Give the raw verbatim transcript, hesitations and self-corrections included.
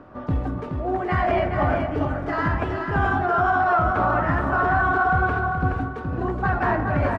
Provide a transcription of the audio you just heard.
Una deportista y todo corazón. Tu papá no es